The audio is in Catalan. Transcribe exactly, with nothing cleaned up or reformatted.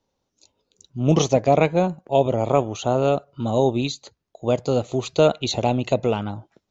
Murs de càrrega, obra arrebossada, maó vist, coberta de fusta i ceràmica plana.